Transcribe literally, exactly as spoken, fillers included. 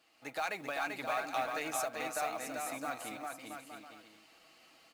आधिकारिक बयान की बात आते ही सभ्यता अपनी सीमा की